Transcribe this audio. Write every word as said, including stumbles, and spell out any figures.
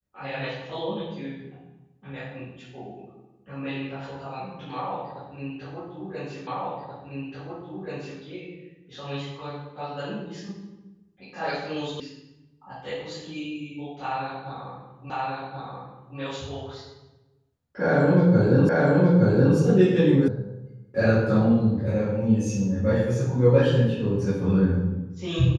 Aí a médica falou, né, que a minha, com- tipo, também me tá, faltava muito mal, que eu tava comendo muita gordura, não sei mal, que eu tava comendo muita gordura, não sei o quê, principalmente por causa por causa da linguiça. E, cara, eu fiquei uns dois até conseguir voltar a, começar a comer aos poucos. Caramba, cara, eu não, caramba, cara, eu não sabia que a linguiça era tão, era ruim assim, né? Mas você comeu bastante, pelo que você falou, né? Sim,